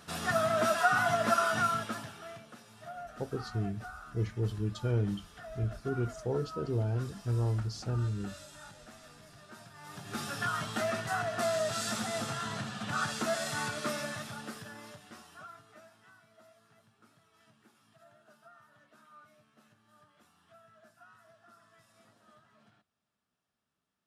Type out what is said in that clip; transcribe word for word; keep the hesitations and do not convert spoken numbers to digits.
Property which was returned included forested land around the seminary.